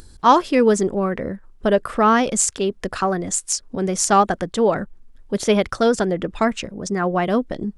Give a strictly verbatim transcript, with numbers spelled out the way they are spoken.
All here was in order, but a cry escaped the colonists when they saw that the door, which they had closed on their departure, was now wide open.